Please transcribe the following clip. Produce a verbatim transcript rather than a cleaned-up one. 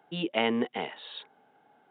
E N S